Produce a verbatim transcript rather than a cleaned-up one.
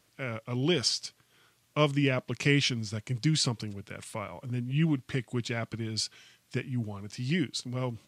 a, a list of the applications that can do something with that file. And then you would pick which app it is that you wanted to use. Well,